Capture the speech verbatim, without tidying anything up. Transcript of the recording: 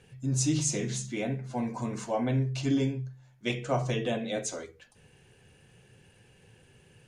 in sich selbst werden von konformen Killing-Vektorfeldern erzeugt.